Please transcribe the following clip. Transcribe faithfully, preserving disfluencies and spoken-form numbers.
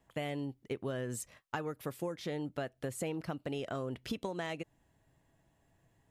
Then it was, I worked for Fortune, but the same company owned People magazine.